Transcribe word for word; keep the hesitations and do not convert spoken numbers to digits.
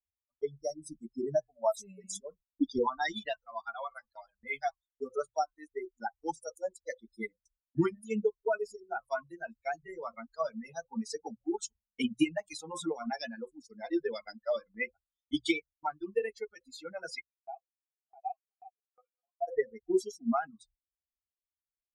veinte años y que quieren acomodar sí. su pensión y que van a ir a trabajar a Barrancabermeja y otras partes de la costa atlántica que quieren. No entiendo cuál es el afán del alcalde de Barrancabermeja con ese concurso. Entienda que eso no se lo van a ganar los funcionarios de Barrancabermeja y que mande un derecho de petición a la Secretaría de Recursos Humanos